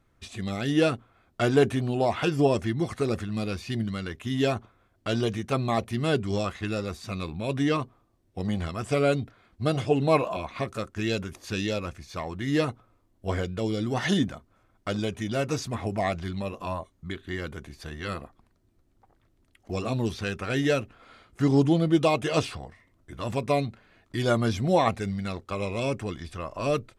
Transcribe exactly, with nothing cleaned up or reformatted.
الاجتماعية التي نلاحظها في مختلف المراسيم الملكية التي تم اعتمادها خلال السنة الماضية، ومنها مثلا منح المرأة حق قيادة السيارة في السعودية، وهي الدولة الوحيدة التي لا تسمح بعد للمرأة بقيادة السيارة. والأمر سيتغير في غضون بضعة أشهر، إضافة إلى مجموعة من القرارات والإجراءات